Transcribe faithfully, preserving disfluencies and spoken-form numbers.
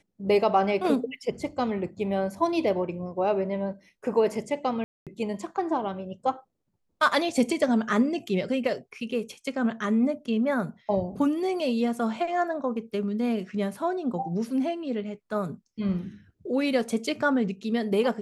내가 만약에 그거에 응. 죄책감을 느끼면 선이 돼버리는 거야. 왜냐면 그거에 죄책감을 느끼는 착한 사람이니까. 아, 아니, 죄책감을 안 느끼면. 그러니까 그게 죄책감을 안 느끼면 어, 본능에 의해서 행하는 거기 때문에 그냥 선인 거고, 무슨 행위를 했던. 음. 오히려 죄책감을 느끼면 내가 그